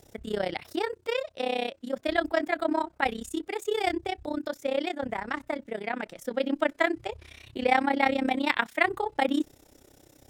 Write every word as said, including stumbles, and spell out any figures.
de la gente eh, y usted lo encuentra como parisipresidente punto c l, donde además está el programa que es súper importante, y le damos la bienvenida a Franco Parisi